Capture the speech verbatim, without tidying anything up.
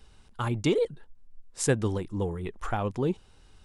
"I did," said the late laureate proudly.